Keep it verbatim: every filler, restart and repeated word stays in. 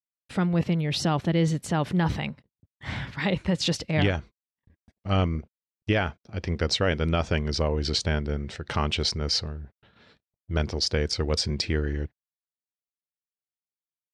from within yourself that is itself nothing, right? That's just air. Yeah. Um, yeah, I think that's right. The nothing is always a stand-in for consciousness or mental states or what's interior.